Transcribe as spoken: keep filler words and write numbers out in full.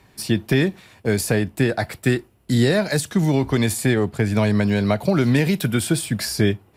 société. Euh, ça a été acté hier. Est-ce que vous reconnaissez au président Emmanuel Macron le mérite de ce succès ?